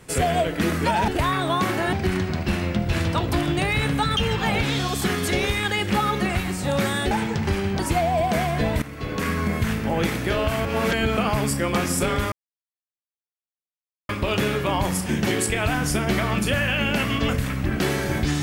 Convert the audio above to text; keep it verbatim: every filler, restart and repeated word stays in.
C'est le quarante-deux. Quand on est vapouré, on se tire des bordées sur la deuxième. On rigole et lance comme un saint. Pas de vence jusqu'à la cinquantième.